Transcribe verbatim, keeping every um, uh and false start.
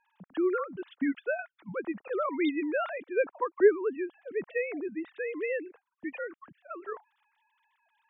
Do not dispute that, but the Telari denied that court privileges have attained the same end, returned Prince Alaro.